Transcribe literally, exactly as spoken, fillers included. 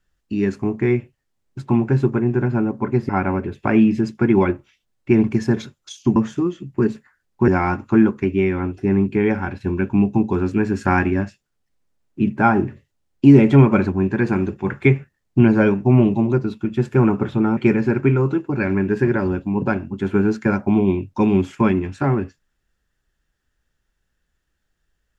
Y es como que, es como que súper interesante porque se a varios países, pero igual tienen que ser sus, pues, cuidado con lo que llevan, tienen que viajar siempre como con cosas necesarias y tal. Y de hecho me parece muy interesante porque no es algo común como que tú escuches que una persona quiere ser piloto y pues realmente se gradúe como tal. Muchas veces queda como un, como un sueño, ¿sabes?